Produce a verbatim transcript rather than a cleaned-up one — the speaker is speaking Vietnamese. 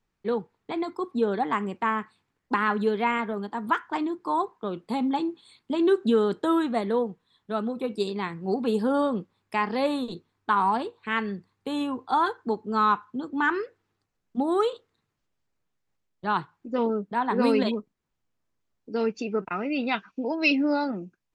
luôn. Lấy nước cốt dừa đó là người ta bào dừa ra rồi người ta vắt lấy nước cốt rồi thêm lấy lấy nước dừa tươi về luôn. Rồi mua cho chị là ngũ vị hương, cà ri, tỏi, hành, tiêu, ớt, bột ngọt, nước mắm, muối. Rồi, rồi đó là rồi, nguyên liệu. Rồi chị vừa bảo cái gì nhỉ? Ngũ vị hương,